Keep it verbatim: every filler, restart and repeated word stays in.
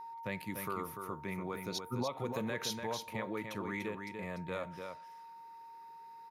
Thank you, Thank for, you for, for being for with being us. With Good luck with, Good the, luck next with the next book. book. Can't wait Can't to read, wait to read it. it. And, uh, and uh,